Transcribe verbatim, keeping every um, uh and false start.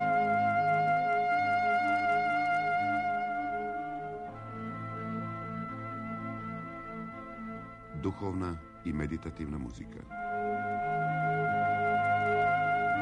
Duhovna i meditativna muzika.